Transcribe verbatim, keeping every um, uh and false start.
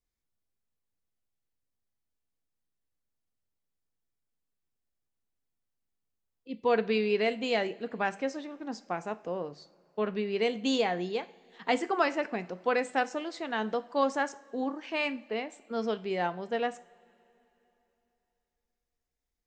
Y por vivir el día a día, lo que pasa es que eso yo creo que nos pasa a todos, por vivir el día a día, ahí sí como dice el cuento, por estar solucionando cosas urgentes, nos olvidamos de las